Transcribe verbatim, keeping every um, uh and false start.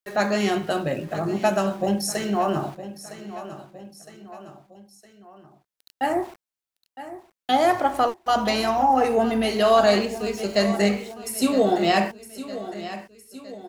tá ganhando também, tá? Nunca dá um ponto sem nó, não. Ponto sem nó, não. Ponto sem nó, não. Ponto sem nó, não. É, é. É para falar bem, ó, oh, o homem melhora isso, isso quer dizer, se o homem é, se o homem é, se o homem